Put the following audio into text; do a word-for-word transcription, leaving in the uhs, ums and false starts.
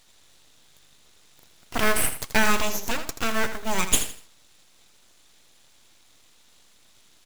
Trust a Resident Evil Village.